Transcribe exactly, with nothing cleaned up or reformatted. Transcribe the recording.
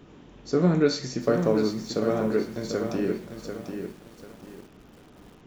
seven hundred sixty five thousand seven hundred and seventy eight